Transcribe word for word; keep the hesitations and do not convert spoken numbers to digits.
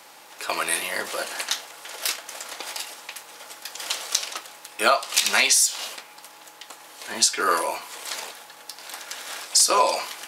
coming in here, but yep, nice, nice girl. So